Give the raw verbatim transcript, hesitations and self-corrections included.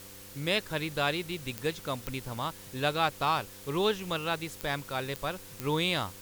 में खरीदारी दी दिग्गज कंपनी थमां लगातार रोजमर्रा दी स्पैम कालें पर रोहैं आं।